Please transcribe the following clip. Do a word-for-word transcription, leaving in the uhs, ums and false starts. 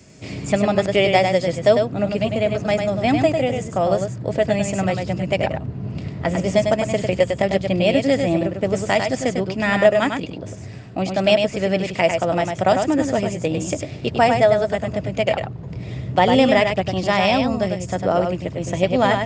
sendo uma das prioridades da gestão, ano que vem teremos mais noventa e três escolas ofertando ensino médio de tempo integral. As inscrições podem ser feitas até o dia primeiro de dezembro pelo site do SEDUC na aba Matrículas, onde também é possível verificar a escola mais próxima da sua residência e quais delas ofertam tempo integral. Vale lembrar que para quem já é aluno da rede estadual e tem frequência regular,